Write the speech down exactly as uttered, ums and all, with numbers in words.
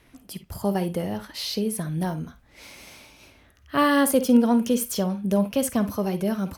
du provider chez un homme? Ah, c'est une grande question. Donc, qu'est-ce qu'un provider? Un